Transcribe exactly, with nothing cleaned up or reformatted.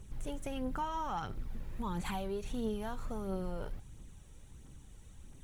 จริงๆก็หมอใช้วิธีก็คือ